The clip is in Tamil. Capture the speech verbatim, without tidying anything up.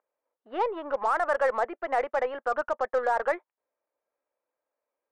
ஏன் இங்கு மாணவர்கள் மதிப்பெண் அடிப்படையில் பகுக்கப்பட்டுள்ளார்கள்?